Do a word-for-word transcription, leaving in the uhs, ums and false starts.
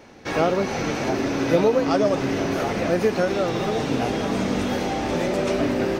चार बजे जम्मू में आ जाओ, ऐसे ठहर जाओ।